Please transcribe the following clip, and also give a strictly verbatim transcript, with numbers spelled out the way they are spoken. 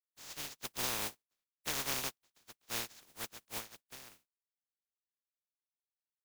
sees the blow, they're going to look to the place where the boy had been.